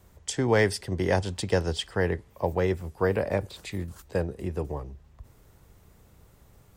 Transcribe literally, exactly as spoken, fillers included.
Two waves can be added together to create a, a wave of greater amplitude than either one.